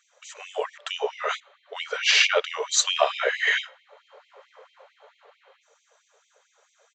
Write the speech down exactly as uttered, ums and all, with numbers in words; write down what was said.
from Mordor, where the shadows lie.